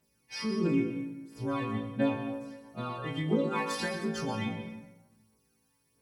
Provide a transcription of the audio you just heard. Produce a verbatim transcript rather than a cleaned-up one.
Truly thriving. Now, uh, if you would like strength of twenty,